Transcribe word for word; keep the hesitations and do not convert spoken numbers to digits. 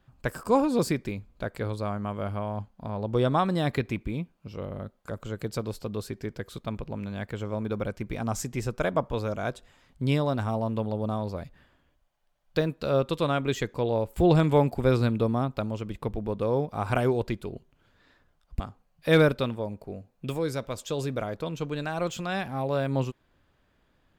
Tak koho zo City takého zaujímavého? Lebo ja mám nejaké tipy, že akože keď sa dostať do City, tak sú tam podľa mňa nejaké že veľmi dobré tipy. A na City sa treba pozerať, nie len Haalandom, lebo naozaj. Ten, toto najbližšie kolo Fulham vonku, West Ham doma, tam môže byť kopu bodov a hrajú o titul. Everton vonku, dvojzápas Chelsea Brighton, čo bude náročné, ale môžu...